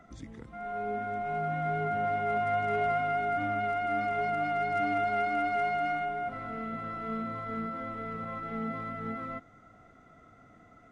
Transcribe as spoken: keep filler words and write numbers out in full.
música.